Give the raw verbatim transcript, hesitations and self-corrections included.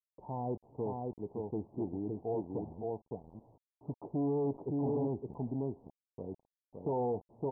types of, let's say, series or plans to create a combination, right? So, so